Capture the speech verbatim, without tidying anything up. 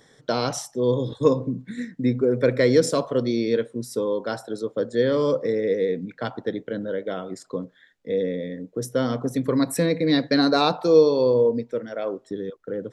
Tasto di que perché io soffro di reflusso gastroesofageo e mi capita di prendere Gaviscon. E questa questa informazione che mi hai appena dato mi tornerà utile, io credo.